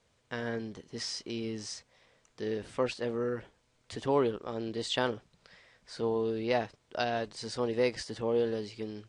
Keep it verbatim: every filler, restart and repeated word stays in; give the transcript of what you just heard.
and this is the first ever tutorial on this channel. So yeah, uh, this is Sony Vegas tutorial, as you can